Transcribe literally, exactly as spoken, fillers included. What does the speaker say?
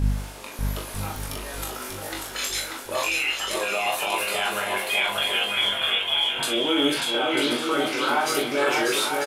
Get it off off camera, off camera. Loot, there's some pretty drastic measures.